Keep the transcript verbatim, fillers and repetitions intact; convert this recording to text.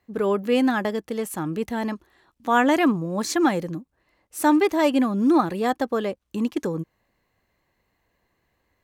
Broadway നാടകത്തിലെ സംവിധാനം വളരെ മോശമായിരുന്നു. സംവിധായകന് ഒന്നും അറിയാത്ത പോലെ എനിക്ക് തോന്നി.